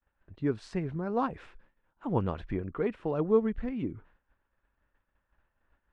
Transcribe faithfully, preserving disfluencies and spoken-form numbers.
and you have saved my life. I will not be ungrateful. I will repay you."